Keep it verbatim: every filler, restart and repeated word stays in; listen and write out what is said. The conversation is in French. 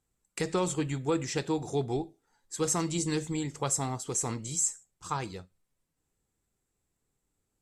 quatorze rue du Bois du Château Grosbeau, soixante-dix-neuf mille trois cent soixante-dix Prailles